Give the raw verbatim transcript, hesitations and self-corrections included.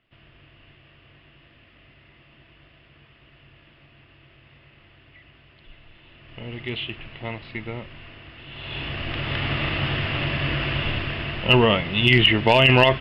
I guess you can kind of see that. Alright, use your volume rocker.